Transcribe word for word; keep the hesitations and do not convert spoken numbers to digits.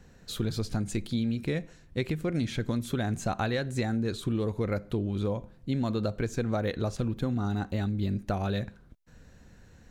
sulle sostanze chimiche e che fornisce consulenza alle aziende sul loro corretto uso, in modo da preservare la salute umana e ambientale.